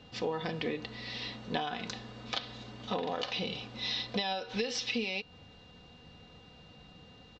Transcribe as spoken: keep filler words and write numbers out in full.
four hundred nine O R P. Now this pH